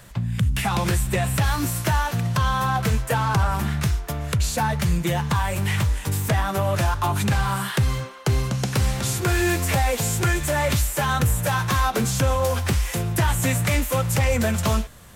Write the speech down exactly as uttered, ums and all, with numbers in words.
Kaum ist der Samstagabend da, schalten wir ein, fern oder auch nah. Schmültech, Schmültech, Samstagabendshow, das ist Infotainment und